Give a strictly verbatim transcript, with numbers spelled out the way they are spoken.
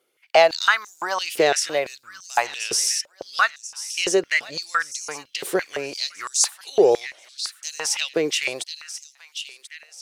And I'm really fascinated by this. What is it that you are doing differently at your school that is helping change